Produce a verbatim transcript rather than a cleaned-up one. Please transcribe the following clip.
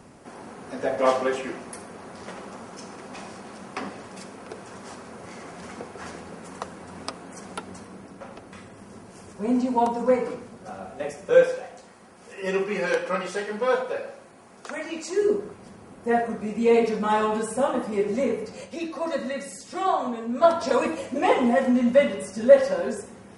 And that God bless you. When do you want the wedding? Uh, next Thursday. It'll be her twenty-second birthday. twenty-two? That would be the age of my oldest son if he had lived. He could have lived strong and macho if men hadn't invented stilettos.